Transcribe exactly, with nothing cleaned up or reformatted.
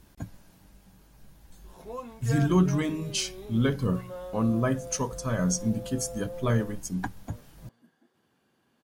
The load range letter on light truck tires indicates their ply rating.